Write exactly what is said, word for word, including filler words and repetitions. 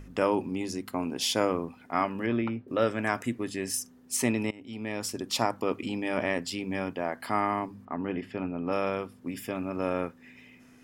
dope music on the show. I'm really loving how people just sending in emails to the chop up email at gmail dot com. I'm really feeling the love. We feeling the love.